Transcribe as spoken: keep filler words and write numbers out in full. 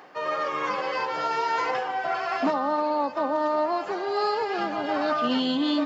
莫不是君